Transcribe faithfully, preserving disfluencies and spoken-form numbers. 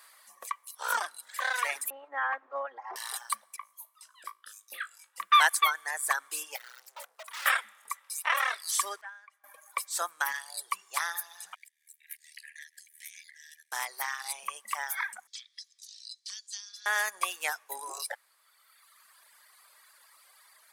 terminándola. Botswana, Zambia, Sudán, Somalia, Malaika, Tanzania, Uganda.